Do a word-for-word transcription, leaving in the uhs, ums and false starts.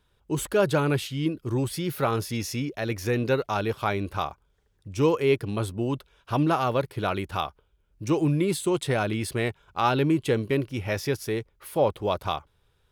اس کا جانشین روسی فرانسیسی الیگزینڈر آلے خائن تھا، جو ایک مضبوط حملہ آور کھلاڑی تھا جو انیس سو چھیالیس میں عالمی چیمپئن کی حیثیت سے فوت ہوا تھا۔